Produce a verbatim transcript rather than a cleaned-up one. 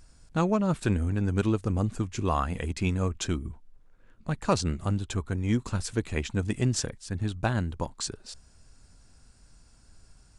Now one afternoon in the middle of the month of July eighteen oh two, my cousin undertook a new classification of the insects in his bandboxes.